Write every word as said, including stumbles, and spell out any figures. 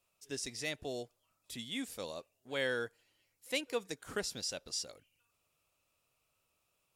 this example to you, Philip, where think of the Christmas episode.